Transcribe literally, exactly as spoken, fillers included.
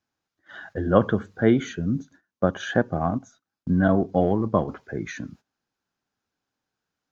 A lot of patience, but Shepard's know all about patience.